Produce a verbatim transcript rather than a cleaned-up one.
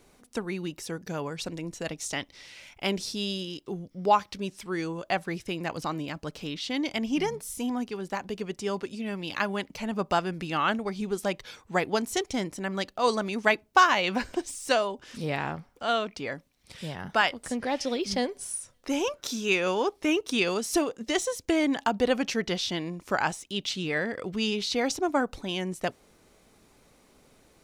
three weeks ago or something to that extent. And he walked me through everything that was on the application. And he didn't seem like it was that big of a deal. But you know me, I went kind of above and beyond where he was like, write one sentence. And I'm like, oh, let me write five. So, yeah. Oh, dear. Yeah. But well, congratulations. Thank you. Thank you. So this has been a bit of a tradition for us each year. We share some of our plans that